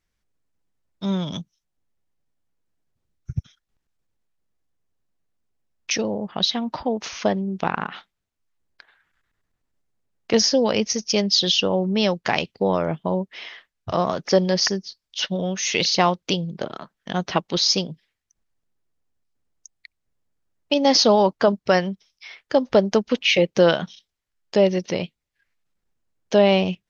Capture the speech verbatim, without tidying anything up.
嗯，就好像扣分吧。可是我一直坚持说没有改过，然后呃，真的是从学校定的，然后他不信，因为那时候我根本根本都不觉得，对对对对，